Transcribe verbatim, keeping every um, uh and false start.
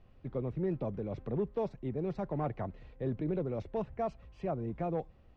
el conocimiento de los productos y de nuestra comarca. El primero de los podcasts se ha dedicado